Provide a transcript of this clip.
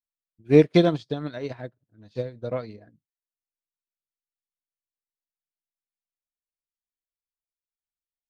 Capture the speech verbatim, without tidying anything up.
غير كده مش هتعمل أي حاجة، أنا شايف ده رأيي يعني.